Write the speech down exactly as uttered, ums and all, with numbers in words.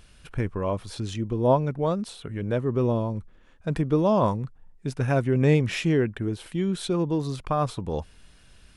paper offices, you belong at once, or you never belong, and to belong is to have your name sheared to as few syllables as possible.